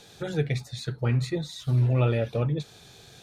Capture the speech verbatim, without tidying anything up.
Algunes d'aquestes seqüències són molt aleatòries.